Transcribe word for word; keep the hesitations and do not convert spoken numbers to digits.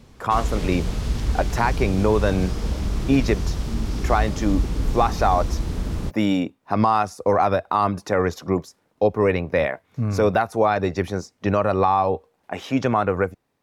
constantly attacking northern Egypt, trying to flush out the Hamas or other armed terrorist groups operating there. Mm. So that's why the Egyptians do not allow a huge amount of refugees